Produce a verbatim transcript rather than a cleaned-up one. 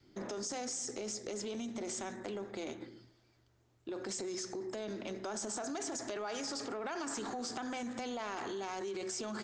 Entonces es, es bien interesante lo que, lo que se discute en, en todas esas mesas, pero hay esos programas y justamente la, la dirección